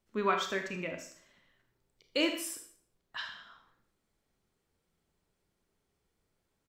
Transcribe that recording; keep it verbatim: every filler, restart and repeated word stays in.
We watched thirteen Ghosts. It's...